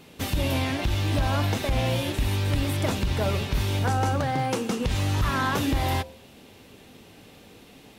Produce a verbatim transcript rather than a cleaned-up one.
In your face, please don't go away. I'm